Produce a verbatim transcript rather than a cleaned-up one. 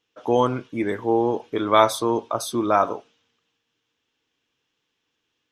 con y dejó el vaso a su lado.